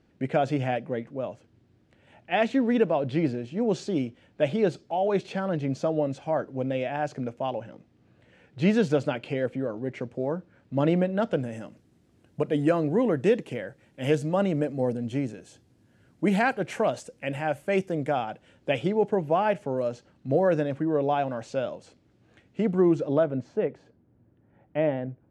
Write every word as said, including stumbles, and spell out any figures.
because he had great wealth. As you read about Jesus, you will see that he is always challenging someone's heart when they ask him to follow him. Jesus does not care if you are rich or poor. Money meant nothing to him. But the young ruler did care, and his money meant more than Jesus. We have to trust and have faith in God that he will provide for us more than if we rely on ourselves. Hebrews eleven six and